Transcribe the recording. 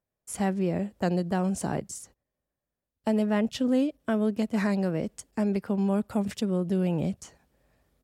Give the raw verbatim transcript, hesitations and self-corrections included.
heavier than the downsides. And eventually I will get the hang of it and become more comfortable doing it.